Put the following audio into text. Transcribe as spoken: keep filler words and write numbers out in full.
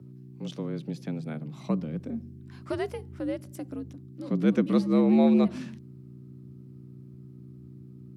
Можливо, є зміст, я не знаю, там, ходити? Ходити? Ходити – це круто. Ходити просто умовно.